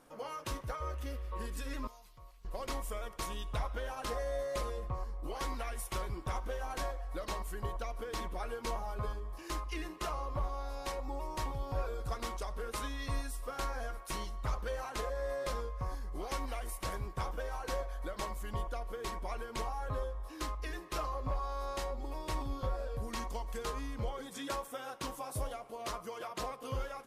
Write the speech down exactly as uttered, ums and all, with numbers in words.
Walkie-talkie, il dit on nous fait petit taper aller. One night stand taper aller. Le monde finit taper, il parle moi aller. Intamamou, quand nous taper si faire petit taper aller. One night stand taper aller. Le monde finit taper, il parle moi aller. Intamamou, pour lui croquer, moi il dit en fait, de toute façon y'a pas avion, y'a pas de